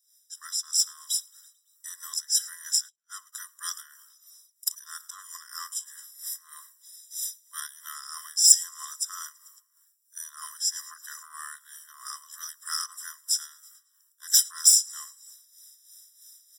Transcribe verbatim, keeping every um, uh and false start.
express ourselves in those experiences. I'm a good brother, and I don't want to out you, um, but, you know, I always see him all the time, and I always see him working hard, and, you know, I was really proud of him to express, you know,